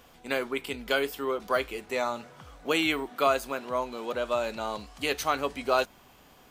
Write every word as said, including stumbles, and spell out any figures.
you know, we can go through it, break it down, where you guys went wrong or whatever, and um, yeah, try and help you guys.